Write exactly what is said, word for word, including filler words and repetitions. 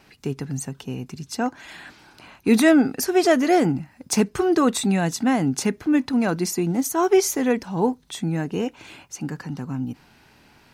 빅데이터 분석해드리죠. 요즘 소비자들은 제품도 중요하지만 제품을 통해 얻을 수 있는 서비스를 더욱 중요하게 생각한다고 합니다.